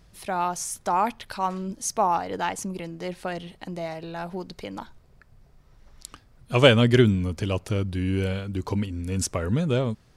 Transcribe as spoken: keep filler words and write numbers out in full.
fra start kan spare deg som gründer for en del hodepine? Ja, var en av grunnene til at du, du kom inn i InspireMe, det